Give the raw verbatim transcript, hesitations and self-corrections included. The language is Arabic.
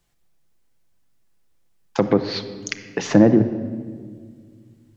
طب بص، السنة دي